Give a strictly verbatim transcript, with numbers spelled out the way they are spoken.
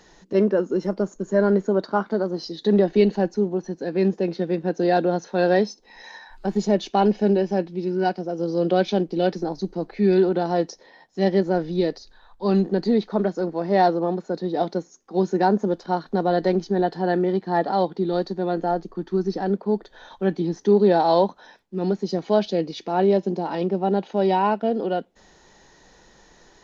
Ich denke, also ich habe das bisher noch nicht so betrachtet. Also ich stimme dir auf jeden Fall zu, wo du es jetzt erwähnst, denke ich auf jeden Fall so, ja, du hast voll recht. Was ich halt spannend finde, ist halt, wie du gesagt hast, also so in Deutschland, die Leute sind auch super kühl oder halt sehr reserviert. Und natürlich kommt das irgendwo her. Also man muss natürlich auch das große Ganze betrachten, aber da denke ich mir in Lateinamerika halt auch. Die Leute, wenn man da die Kultur sich anguckt oder die Historie auch, man muss sich ja vorstellen, die Spanier sind da eingewandert vor Jahren oder